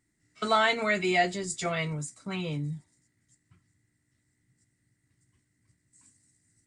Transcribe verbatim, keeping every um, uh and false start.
The line where the edges join was clean.